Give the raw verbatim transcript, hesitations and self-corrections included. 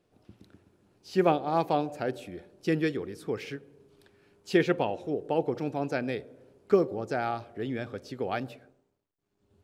希望阿方采取坚决有力措施，切实保护包括中方在内各国在阿人员和机构安全。